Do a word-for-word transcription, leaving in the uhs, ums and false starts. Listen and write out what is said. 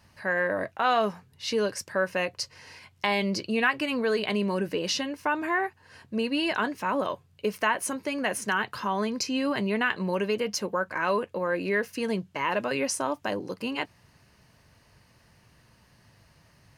her, or, oh, she looks perfect, and you're not getting really any motivation from her, maybe unfollow. If that's something that's not calling to you and you're not motivated to work out, or you're feeling bad about yourself by looking at